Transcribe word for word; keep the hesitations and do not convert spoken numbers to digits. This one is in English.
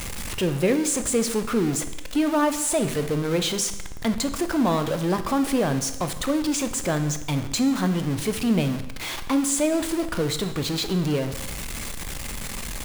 After a very successful cruise, he arrived safe at the Mauritius and took the command of La Confiance of twenty-six guns and two hundred fifty men, and sailed for the coast of British India.